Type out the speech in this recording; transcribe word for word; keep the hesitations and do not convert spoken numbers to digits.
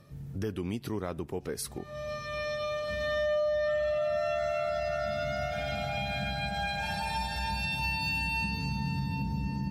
de Dumitru Radu Popescu.